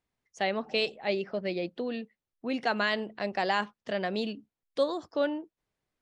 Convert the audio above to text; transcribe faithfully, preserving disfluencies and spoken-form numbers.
Sabemos que hay hijos de Yaitul, Wilcaman, Ancalaf, Tranamil, todos con